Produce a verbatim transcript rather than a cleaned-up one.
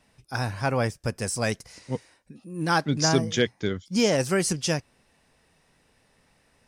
uh, how do I put this? Like, well, not it's not, subjective. Yeah, it's very subjective.